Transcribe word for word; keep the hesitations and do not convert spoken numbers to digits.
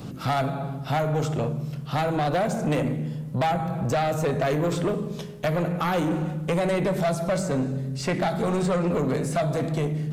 হার হার বসলো, হার mother's name, but যা আছে তাই বসলো। এখন আই এখানে এটা ফার্স্ট পারসন, সে কাকে অনুসরণ করবে? সাবজেক্টকে।